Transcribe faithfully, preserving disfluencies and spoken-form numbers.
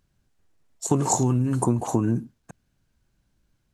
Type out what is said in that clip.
คุ้นคุ้นคุ้นคุ้น